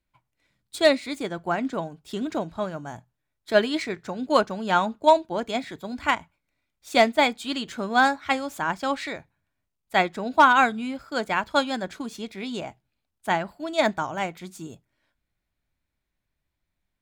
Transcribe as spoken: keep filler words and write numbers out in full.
劝世界的观众、听众朋友们，这里是中国中央广播电视总台。现在距离春晚还有仨小时，在中华儿女阖家团圆的除夕之夜，在虎年到来之际，